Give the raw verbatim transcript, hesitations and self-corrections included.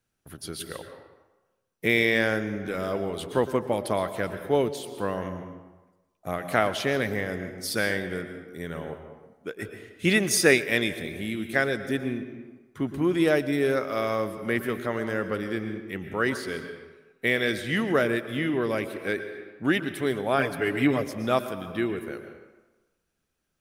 Francisco. And uh, what was it? Pro Football Talk had the quotes from uh, Kyle Shanahan saying that, you know, he didn't say anything. He kind of didn't poo-poo the idea of Mayfield coming there, but he didn't embrace it. And as you read it, you were like, uh, read between the lines, baby. He wants nothing to do with him.